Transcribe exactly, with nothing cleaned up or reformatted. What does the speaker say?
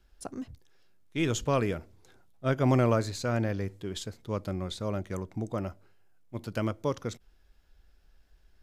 Kiitos paljon. Aika monenlaisissa ääneen liittyvissä tuotannoissa olenkin ollut mukana, mutta tämä podcast